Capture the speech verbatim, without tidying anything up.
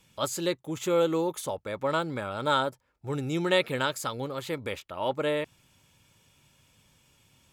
असले कुशळ लोक सोंपेपणान मेळनात म्हूण निमण्या खिणाक सांगून अशें भेश्टावप रे?